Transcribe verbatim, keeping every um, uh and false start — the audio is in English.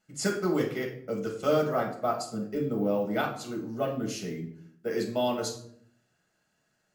He took the wicket of the third-ranked batsman in the world, the absolute run machine that is Marnus